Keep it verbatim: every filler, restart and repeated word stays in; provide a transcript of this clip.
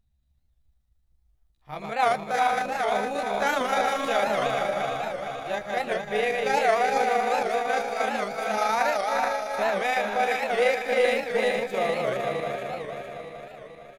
हमरा तन बहुत हम चढ़ जखन बेकर अनुसार समय पर एक एक चढ़